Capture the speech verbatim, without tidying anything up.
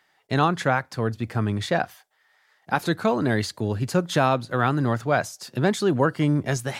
and on track towards becoming a chef. After culinary school, he took jobs around the Northwest, eventually working as the